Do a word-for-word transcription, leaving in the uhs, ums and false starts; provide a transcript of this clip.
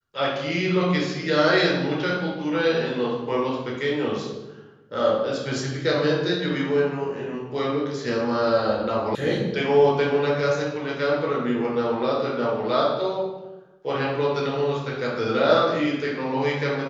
Aquí lo que sí hay es mucha cultura en los pueblos pequeños. Ah, específicamente, yo vivo en un, en un pueblo que se llama Navolato. Tengo, tengo una casa en Culiacán, pero vivo en Navolato. En Navolato, por ejemplo, tenemos nuestra catedral y tecnológicamente